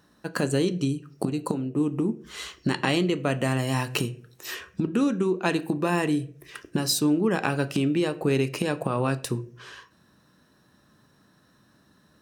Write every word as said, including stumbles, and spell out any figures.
haraka zaidi kuliko mdudu na aende badala yake. Mdudu alikubali na sungura akakimbia kuelekea kwa watu.